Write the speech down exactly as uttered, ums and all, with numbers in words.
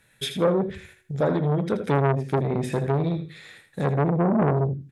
Acho que vale, vale muito a pena a experiência, é bem, é bem bom mesmo.